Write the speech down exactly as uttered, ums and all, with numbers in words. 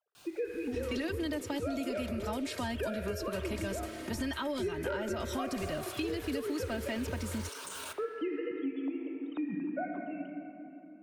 Die Löwen in der zweiten Liga gegen Braunschweig und die Würzburger Kickers müssen in Aue ran. Also auch heute wieder viele, viele Fußballfans bei diesen